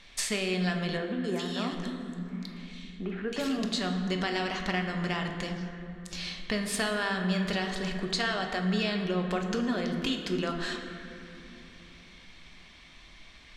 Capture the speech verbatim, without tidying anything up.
Sí, en la melodía, ¿no? Disfruté mucho de Palabras para nombrarte. Pensaba mientras la escuchaba también lo oportuno del título.